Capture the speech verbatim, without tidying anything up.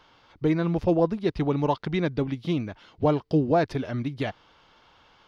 بين المفوضية والمراقبين الدوليين والقوات الأمنية.